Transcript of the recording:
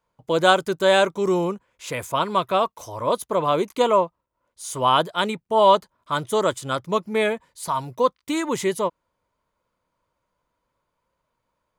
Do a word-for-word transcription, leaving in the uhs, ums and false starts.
पदार्थ तयार करून शॅफान म्हाका खरोच प्रभावीत केलो. स्वाद आनी पोत हांचो रचनात्मक मेळ सामको ते भशेचो.